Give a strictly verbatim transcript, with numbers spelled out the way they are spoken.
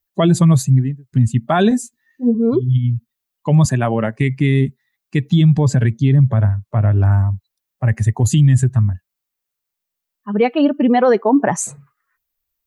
cuáles son los ingredientes principales uh-huh. y cómo se elabora, qué, qué, qué tiempo se requieren para, para, la, para que se cocine ese tamal. Habría que ir primero de compras.